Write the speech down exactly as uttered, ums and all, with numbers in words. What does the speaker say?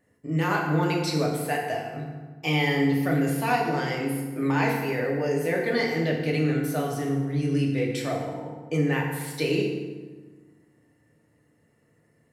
not wanting to upset them. And from the sidelines, my fear was they're going to end up getting themselves in really big trouble in that state